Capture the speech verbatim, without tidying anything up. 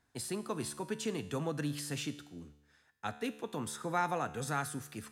i synkovi z kopičiny do modrých sešitků a ty potom schovávala do zásuvky v